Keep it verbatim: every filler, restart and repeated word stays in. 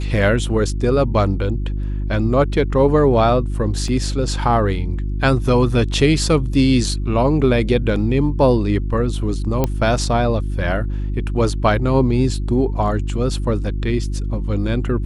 hares were still abundant, and not yet overwild from ceaseless harrying, and though the chase of these long-legged and nimble leapers was no facile affair, it was by no means too arduous for the tastes of an enterprising